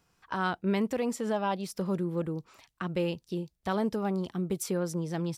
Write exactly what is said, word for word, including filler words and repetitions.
A mentoring se zavádí z toho důvodu, aby ti talentovaní, ambiciozní zaměstnanci